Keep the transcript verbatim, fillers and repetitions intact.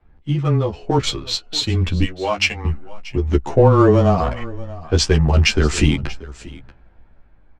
Even the horses seem to be watching with the corner of an eye as they munch their feed.